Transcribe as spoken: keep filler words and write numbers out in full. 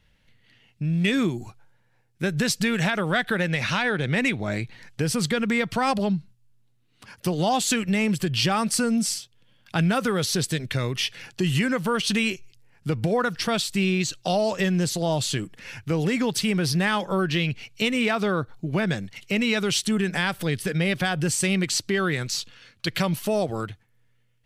knew that this dude had a record and they hired him anyway, this is going to be a problem. The lawsuit names the Johnsons, another assistant coach, the university, the board of trustees, all in this lawsuit. The legal team is now urging any other women, any other student athletes that may have had the same experience to come forward